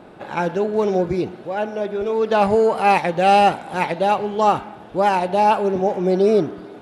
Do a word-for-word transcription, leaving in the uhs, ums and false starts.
عدو مبين، وأن جنوده أعداء أعداء الله وأعداء المؤمنين.